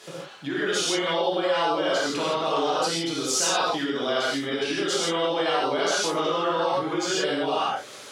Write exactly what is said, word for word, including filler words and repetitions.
You're going to swing all the way out west. We've talked about a lot of teams in the South here in the last few minutes. You're going to swing all the way out west for another underdog who is it and why?